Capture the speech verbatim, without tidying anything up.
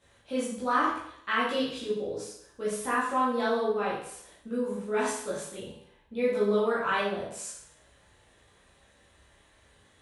His black agate pupils, with saffron yellow whites, move restlessly near the lower eyelids.